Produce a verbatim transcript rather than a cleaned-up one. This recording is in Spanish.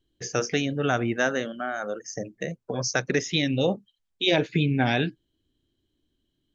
Estás leyendo la vida de una adolescente, cómo está creciendo y al final